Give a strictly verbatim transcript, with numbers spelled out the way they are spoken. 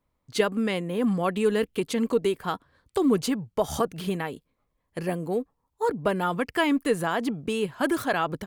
جب میں نے ماڈیولر کچن کو دیکھا تو مجھے بہت گھن آئی۔ رنگوں اور بناوٹ کا امتزاج بے حد خراب تھا۔